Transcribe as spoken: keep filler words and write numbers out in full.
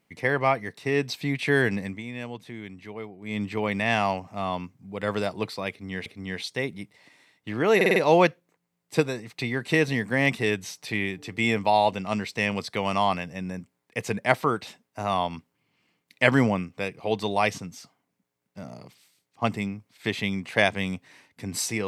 you care about your kids' future and, and being able to enjoy what we enjoy now, um, whatever that looks like in your in your state, you, you really owe it to the to your kids and your grandkids to to be involved and understand what's going on. And and then it's an effort. Um, everyone that holds a license, uh, hunting, fishing, trapping, concealed.